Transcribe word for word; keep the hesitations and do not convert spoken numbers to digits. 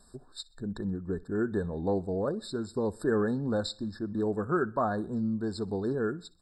continued Richard in a low voice, as though fearing lest he should be overheard by invisible ears,